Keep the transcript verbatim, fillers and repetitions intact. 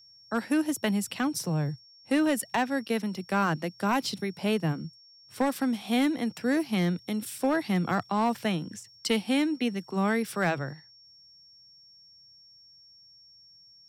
Or who has been his counselor? Who has ever given to God that God should repay them? For from him and through him and for him are all things. To him be the glory forever.